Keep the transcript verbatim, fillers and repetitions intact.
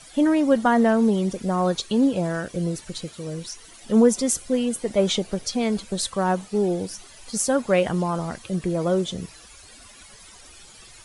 Henry would by no means acknowledge any error in these particulars, and was displeased that they should pretend to prescribe rules to so great a monarch and theologian.